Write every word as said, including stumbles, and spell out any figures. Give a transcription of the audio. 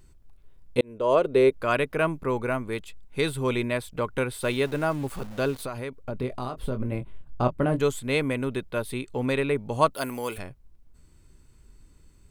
ਇੰਦੌਰ ਦੇ ਕਾਰਿਆਕ੍ਰਮ ਪ੍ਰੋਗਰਾਮ ਵਿੱਚ his ਹੋਲੀਨੈਸ doctor Syedna Mufaddal ਸਾਹੇਬ ਅਤੇ ਆਪ ਸਭ ਨੇ ਆਪਣਾ ਜੋ ਸਨੇਹ ਮੈਨੂੰ ਦਿੱਤਾ ਸੀ, ਉਹ ਮੇਰੇ ਲਈ ਬਹੁਤ ਅਨਮੋਲ ਹੈ।